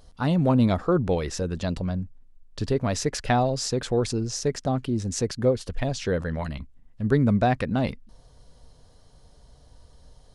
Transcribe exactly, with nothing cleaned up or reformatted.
"I am wanting a herd boy," said the gentleman, "to take my six cows, six horses, six donkeys, and six goats to pasture every morning, and bring them back at night."